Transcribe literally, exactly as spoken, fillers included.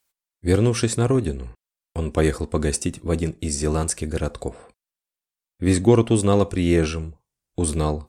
Вернувшись на родину, он поехал погостить в один из зеландских городков. Весь город узнал о приезжем, узнал,